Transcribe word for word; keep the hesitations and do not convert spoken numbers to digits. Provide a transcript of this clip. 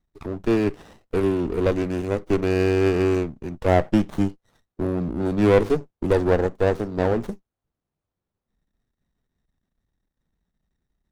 como que el, el alienígena tiene en cada piqui un, un universo y las guarda todas en una bolsa.